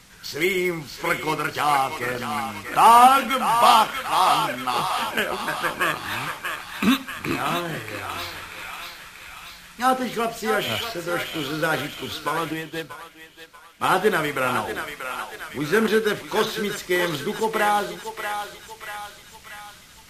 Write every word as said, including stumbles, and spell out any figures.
svým flkodrťákem tak bachana. A teď, chlapci, až se trošku ze zážitku vzpamatujete, máte na vybranou. Buď zemřete v kosmickém vzduchoprázdnu,